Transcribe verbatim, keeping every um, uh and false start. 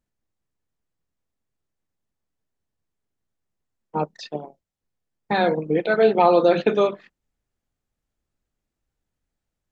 আচ্ছা। হ্যাঁ বন্ধু, এটা বেশ ভালো তাহলে তো।